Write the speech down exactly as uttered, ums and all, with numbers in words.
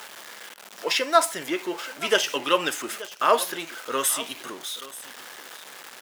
W osiemnastym wieku widać ogromny wpływ Austrii, Rosji i Prus.